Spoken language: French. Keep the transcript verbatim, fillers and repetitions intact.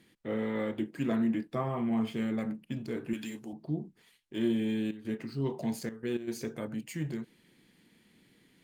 Euh, depuis la nuit de temps, moi, j'ai l'habitude de de lire beaucoup et j'ai toujours conservé cette habitude.